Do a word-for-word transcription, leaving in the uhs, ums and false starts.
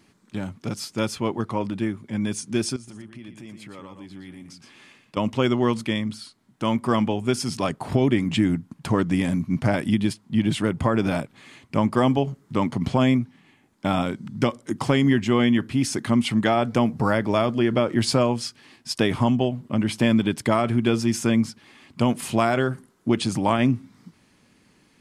Yeah, that's that's what we're called to do. And this this is the repeated theme throughout all these readings. Don't play the world's games. Don't grumble. This is like quoting Jude toward the end. And Pat, you just you just read part of that. Don't grumble. Don't complain. Uh, don't claim your joy and your peace that comes from God. Don't brag loudly about yourselves. Stay humble. Understand that it's God who does these things. Don't flatter, which is lying.